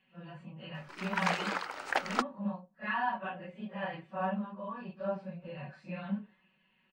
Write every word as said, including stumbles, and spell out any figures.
Las interacciones, ¿no? Como cada partecita del fármaco y toda su interacción